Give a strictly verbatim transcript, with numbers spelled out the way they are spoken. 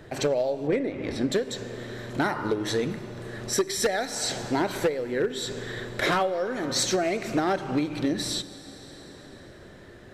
After all, winning, isn't it? Not losing. Success, not failures. Power and strength, not weakness.